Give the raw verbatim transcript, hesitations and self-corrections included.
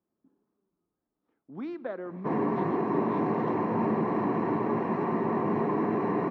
We better move.